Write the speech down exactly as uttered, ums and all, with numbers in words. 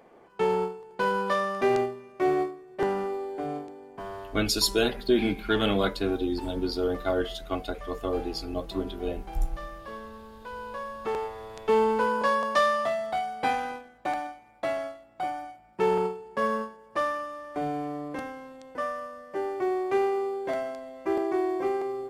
When suspecting criminal activities, members are encouraged to contact authorities and not to intervene.